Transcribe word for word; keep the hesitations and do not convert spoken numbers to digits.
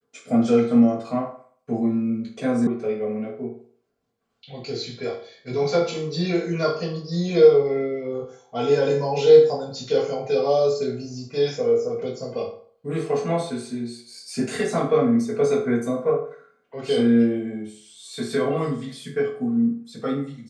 Tu prends directement un train pour une quinzaine et tu arrives à Monaco. Ok, super. Et donc ça, tu me dis une après-midi, euh, aller aller manger, prendre un petit café en terrasse, visiter, ça, ça peut être sympa. Oui, franchement, c'est c'est- c'est très sympa, même. C'est pas ça peut être sympa. Ok. C'est c'est c'est vraiment une ville super cool. C'est pas une ville,